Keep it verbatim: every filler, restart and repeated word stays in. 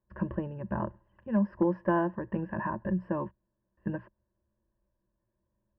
complaining about, you know, school stuff or things that happen. So in the